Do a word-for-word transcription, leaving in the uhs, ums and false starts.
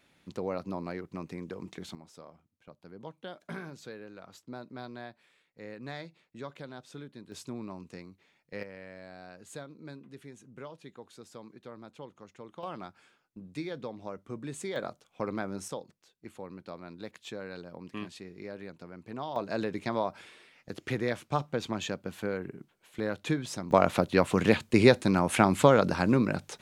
inte år att någon har gjort någonting dumt liksom, och så pratar vi bort det så är det löst. Men, men eh, nej, jag kan absolut inte sno någonting. Eh, sen, men det finns bra trick också som utav de här trollkarls-trollkarlarna. Det de har publicerat har de även sålt i form av en lecture eller om det mm. kanske är rent av en penal. Eller det kan vara ett pdf-papper som man köper för flera tusen bara för att jag får rättigheterna att framföra det här numret.